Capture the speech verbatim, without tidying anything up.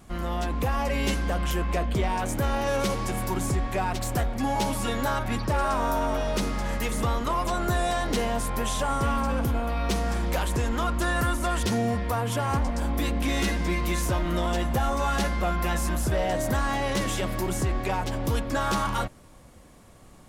Но горит так же, как я знаю. Ты в курсе, как стать музой на битах. И взволнованные не спешат. Каждой нотой разожгу пожар. Беги, беги со мной, давай погасим свет. Знаешь, я в курсе, как плыть на